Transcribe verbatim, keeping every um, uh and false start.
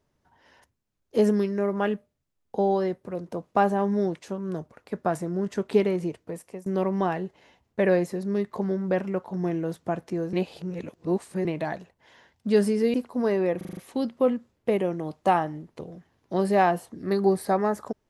Es muy normal o de pronto pasa mucho, no porque pase mucho quiere decir pues que es normal, pero eso es muy común verlo como en los partidos de en el fútbol general. Yo sí soy como de ver fútbol, pero no tanto. O sea, s- me gusta más como